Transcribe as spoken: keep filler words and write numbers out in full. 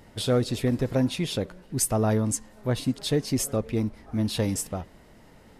że Ojciec Święty Franciszek, ustalając właśnie trzeci stopień męczeństwa,